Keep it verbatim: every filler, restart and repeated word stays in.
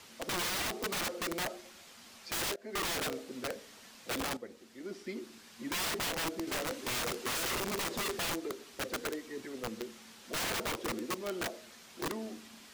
അപ്പൊ ലോകത്ത് നടക്കുന്ന ചരക്കുഗതാഗതത്തിന്റെ എല്ലാം പഠിക്കും. ഇത് സി ഇതേ ഫോർമാലിറ്റീസാണ്. കുറച്ച് പൗണ്ട് പച്ചക്കറി കയറ്റുന്നുണ്ട്, വളരെ കുറച്ചുള്ളൂ. ഇതൊന്നുമല്ല, ഒരു